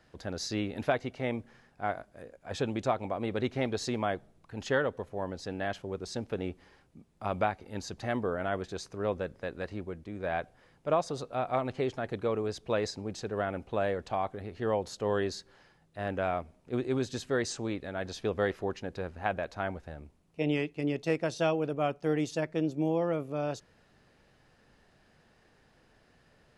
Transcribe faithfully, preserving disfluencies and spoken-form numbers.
Tennessee. In fact, he came, uh, I shouldn't be talking about me, but he came to see my concerto performance in Nashville with the symphony uh, back in September, and I was just thrilled that, that, that he would do that. But also, uh, on occasion, I could go to his place, and we'd sit around and play or talk or hear old stories, and uh, it, it was just very sweet, and I just feel very fortunate to have had that time with him. Can you, can you take us out with about thirty seconds more of... Uh